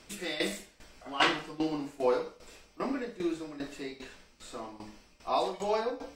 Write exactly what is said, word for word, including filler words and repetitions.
pan lined with aluminum foil. What I'm going to do is I'm going to take some olive oil,